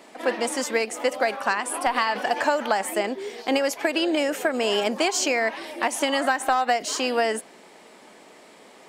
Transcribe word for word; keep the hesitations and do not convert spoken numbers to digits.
With Missus Riggs' fifth grade class to have a code lesson, and it was pretty new for me. And this year, as soon as I saw that she was